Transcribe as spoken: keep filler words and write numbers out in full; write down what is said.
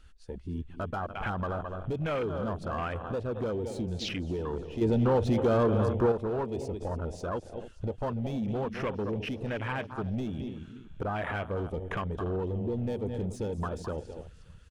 said he, about Pamela, but no, not I. Let her go as soon as she will. She is a naughty girl and has brought all this upon herself, and upon me more trouble than she can have had from me. But I have overcome it all, and will never concern myself